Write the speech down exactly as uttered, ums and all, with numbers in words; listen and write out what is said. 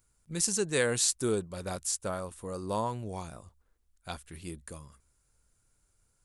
Missus Adair stood by that stile for a long while after he had gone.